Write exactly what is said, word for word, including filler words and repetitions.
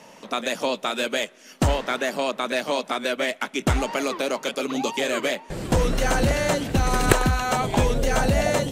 J de J de B, J de J de J de B. Aquí están los peloteros que todo el mundo quiere ver. Ponte alerta, ponte alerta.